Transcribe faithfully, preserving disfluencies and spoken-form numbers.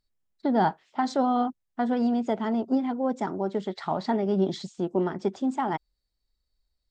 是的，他说他说因为在他那因为他跟我讲过就是潮汕的一个饮食习惯嘛，就听下来